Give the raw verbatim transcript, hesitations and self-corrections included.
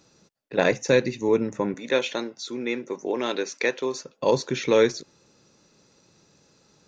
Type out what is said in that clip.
Gleichzeitig wurden vom Widerstand zunehmend Bewohner des Ghettos ausgeschleust.